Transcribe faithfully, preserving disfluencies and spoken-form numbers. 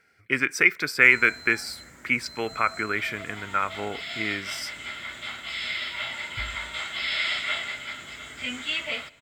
Is it safe to say that this peaceful population in the novel is